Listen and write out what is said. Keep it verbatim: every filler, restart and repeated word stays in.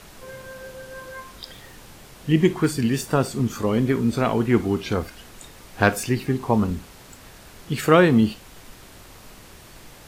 Liebe Cursilistas und Freunde unserer Audiobotschaft, herzlich willkommen. Ich freue mich,